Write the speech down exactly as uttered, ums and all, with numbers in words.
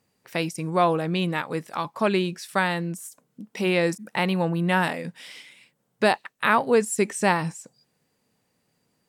facing role. I mean that with our colleagues, friends, peers, anyone we know. But outward success,